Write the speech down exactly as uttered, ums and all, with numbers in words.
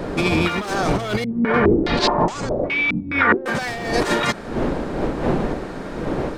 Be my honey, wanna be her bad.